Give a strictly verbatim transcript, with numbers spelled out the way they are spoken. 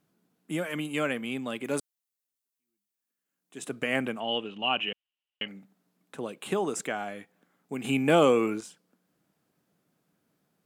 You know, I mean, you know what I mean? Like, it doesn't just abandon all of his logic and to, like, kill this guy when he knows